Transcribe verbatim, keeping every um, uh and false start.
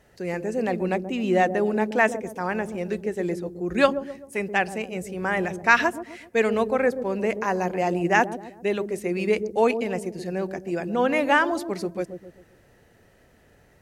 estudiantes en alguna actividad de una clase que estaban haciendo y que se les ocurrió sentarse encima de las cajas, pero no corresponde a la realidad de lo que se vive hoy en la institución educativa. No negamos, por supuesto,